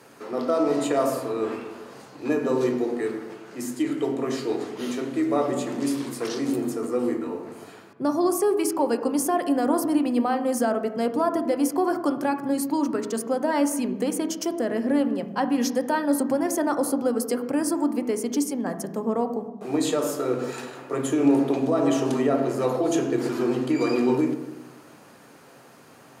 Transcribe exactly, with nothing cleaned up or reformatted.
На даний час не дали поки із тих, хто пройшов. Ключанки, Бабичі, Бистриця, Винниця завидали. Наголосив військовий комісар і на розмірі мінімальної заробітної плати для військових контрактної служби, що складає сім тисяч чотири гривні. А більш детально зупинився на особливостях призову дві тисячі сімнадцятого року. Ми зараз працюємо в тому плані, щоб якось заохочити призовників, а не ловити